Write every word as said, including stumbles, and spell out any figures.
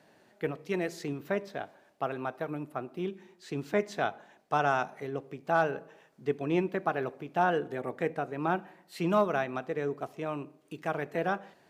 que nos tiene sin fecha para el materno-infantil, sin fecha para el Hospital de Poniente, para el Hospital de Roquetas de Mar, sin obra en materia de educación y carretera.